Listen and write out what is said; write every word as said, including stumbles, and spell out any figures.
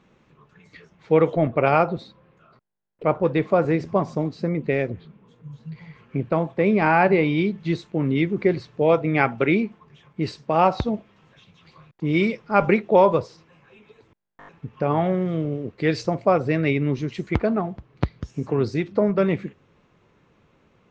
foram comprados para poder fazer a expansão do cemitério. Então, tem área aí disponível que eles podem abrir espaço e abrir covas. Então, o que eles estão fazendo aí não justifica, não. Inclusive, estão danificando